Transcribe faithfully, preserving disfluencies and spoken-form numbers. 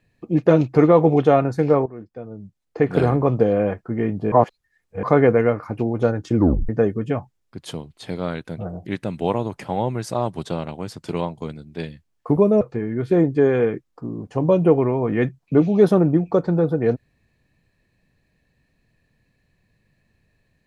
일단 들어가고 보자 하는 생각으로 일단은 테이크를 한 네. 건데, 그게 이제 정확하게 내가 가져오자는 진로이다 이거죠? 그쵸. 제가 일단, 네. 일단 뭐라도 경험을 쌓아보자라고 해서 들어간 거였는데, 그거는 어때요? 요새 이제 그 전반적으로 예, 외국에서는 미국 같은 데서는